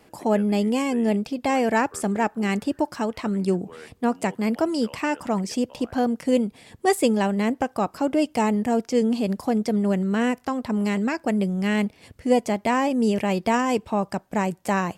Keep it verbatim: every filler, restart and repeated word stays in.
คนในแง่เงินที่ได้รับสำหรับงานที่พวกเขาทำอยู่นอกจากนั้นก็มีค่าครองชีพที่เพิ่มขึ้นเมื่อสิ่งเหล่านั้นประกอบเข้าด้วยกันเราจึงเห็นคนจำนวนมากต้องทำงานมากกว่าหนึ่งงานเพื่อจะได้มีรายได้พอกับรายจ่าย